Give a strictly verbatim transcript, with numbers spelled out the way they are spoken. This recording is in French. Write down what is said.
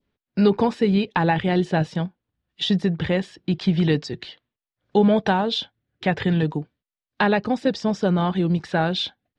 Nos conseillers à la réalisation, Judith Bresse et Kivy Leduc. Au montage, Catherine Legault. À la conception sonore et au mixage,